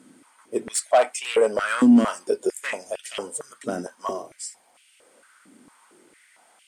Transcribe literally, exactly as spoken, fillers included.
It was quite clear in my own mind that the thing had come from the planet Mars.